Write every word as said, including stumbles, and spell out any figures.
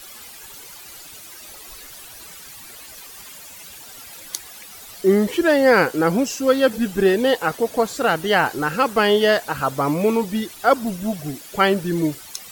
Nhwiren a n'ahosuo yɛ bibire ne akokɔ srade a n'ahaban yɛ ahabammono bi abubugu kwan bi mu.